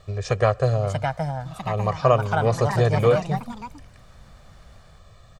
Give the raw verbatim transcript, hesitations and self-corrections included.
اللي شجعتها, اللي شجعتها على المرحلة اللي وصلت فيها دلوقتي.